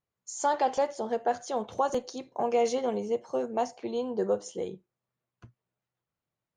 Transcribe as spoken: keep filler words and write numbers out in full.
Cinq athlètes sont répartis en trois équipes engagées dans les épreuves masculines de bobsleigh.